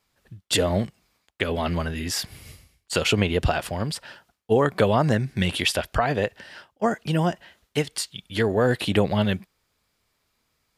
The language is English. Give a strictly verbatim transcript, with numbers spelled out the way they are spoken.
don't go on one of these social media platforms, or go on them, make your stuff private. Or, you know what, if it's your work, you don't want to